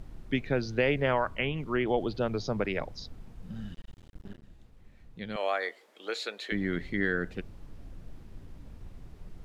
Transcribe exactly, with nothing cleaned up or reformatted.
because they now are angry at what was done to somebody else. You know, I listened to you here to